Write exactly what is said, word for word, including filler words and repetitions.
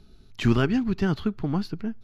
Tu voudrais bien goûter un truc pour moi, s'il te plaît?